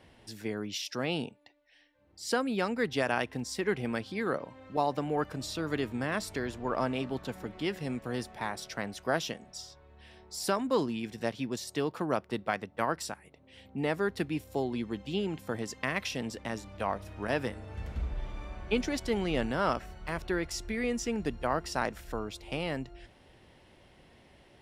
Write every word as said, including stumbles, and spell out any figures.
was very strained. Some younger Jedi considered him a hero, while the more conservative masters were unable to forgive him for his past transgressions. Some believed that he was still corrupted by the dark side, never to be fully redeemed for his actions as Darth Revan. Interestingly enough, after experiencing the dark side firsthand,